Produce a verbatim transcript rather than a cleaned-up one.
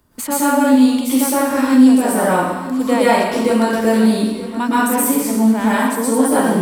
साबारनि किस्सा काहानि बाजाराव हुदाय खिदमतगरनि माखासे सुबुंफ्रा ज' जादोंमोन।